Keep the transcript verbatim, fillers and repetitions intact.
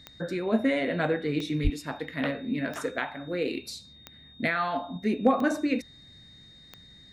deal with it, and other days you may just have to kind of, you know, sit back and wait. Now, the what must be